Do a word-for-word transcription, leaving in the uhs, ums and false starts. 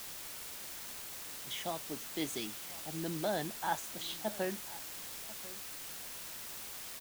The shop was busy, and the man asked the shepherd,